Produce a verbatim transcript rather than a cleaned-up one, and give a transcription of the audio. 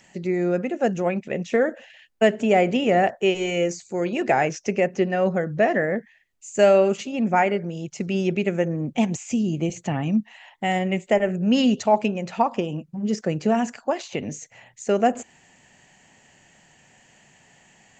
to do a bit of a joint venture, but the idea is for you guys to get to know her better. So she invited me to be a bit of an M C this time. And instead of me talking and talking, I'm just going to ask questions. So that's